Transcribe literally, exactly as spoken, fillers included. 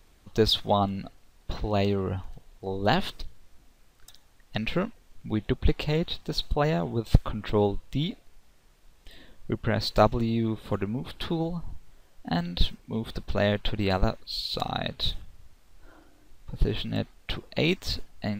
this one player left, enter. We duplicate this player with control D. We press W for the move tool and move the player to the other side. Position it to eight and